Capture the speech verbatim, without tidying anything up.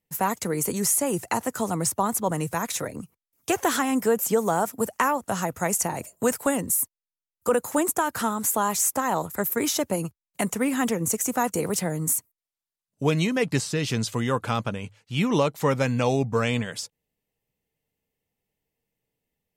Factories that use safe, ethical, and responsible manufacturing. Get the high-end goods you'll love without the high price tag with Quince. Go to quince.com slash style for free shipping and three sixty-five day returns. When you make decisions for your company, you look for the no-brainers.